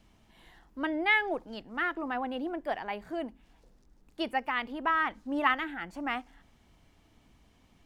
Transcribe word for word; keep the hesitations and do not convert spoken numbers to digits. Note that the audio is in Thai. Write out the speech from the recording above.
มันน่าหงุดหงิดมากรู้ไหมวันนี้ที่มันเกิดอะไรขึ้นกิจการที่บ้านมีร้านอาหารใช่ไหม